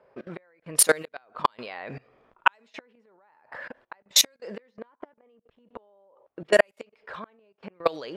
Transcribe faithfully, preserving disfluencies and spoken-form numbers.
very concerned about Kanye. I'm sure he's a wreck. I'm sure that there's not that many people that I think Kanye can relate